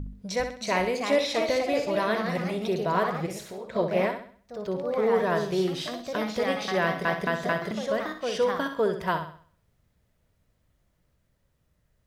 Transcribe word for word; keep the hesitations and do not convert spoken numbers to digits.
जब challenger shuttle में उड़ान भरने के बाद विस्फोट हो गया तो पूरा देश अंतरिक्ष यात्रा पर शोकाकुल था।